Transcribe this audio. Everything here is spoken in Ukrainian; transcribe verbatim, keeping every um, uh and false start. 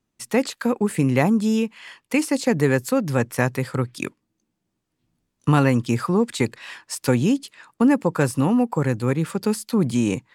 Містечка у Фінляндії тисяча дев'ятсот двадцятих років. Маленький хлопчик стоїть у непоказному коридорі фотостудії,